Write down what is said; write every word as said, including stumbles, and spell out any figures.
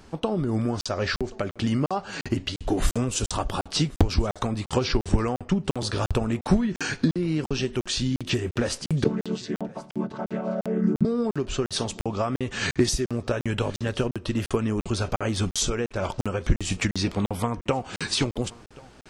mais au moins ça réchauffe pas le climat, et puis qu'au fond ce sera pratique pour jouer à Candy Crush au volant tout en se grattant les couilles, les rejets toxiques et les plastiques dans les océans partout à travers le monde, l'obsolescence programmée et ces montagnes d'ordinateurs, de téléphones et autres appareils obsolètes alors qu'on aurait pu les utiliser pendant vingt ans si on construisait